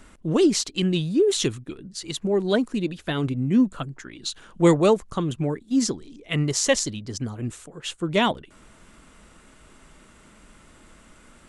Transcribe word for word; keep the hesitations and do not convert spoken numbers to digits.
Waste in the use of goods is more likely to be found in new countries, where wealth comes more easily and necessity does not enforce frugality.